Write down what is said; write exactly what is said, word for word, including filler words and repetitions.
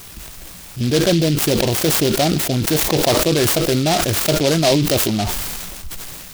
Independentzia prozesuetan funtsezko faktorea izaten da estatuaren ahultasuna.